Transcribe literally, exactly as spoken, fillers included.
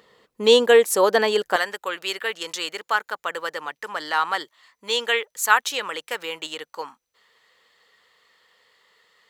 நீங்கள் சோதனையில் கலந்து கொள்வீர்கள் என்று எதிர்பார்க்கப்படுவது மட்டுமல்லாமல் நீங்கள் சாட்சியமளிக்க வேண்டியிருக்கும்.